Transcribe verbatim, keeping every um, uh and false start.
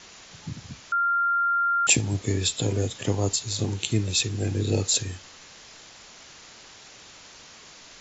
Почему перестали открываться замки на сигнализации?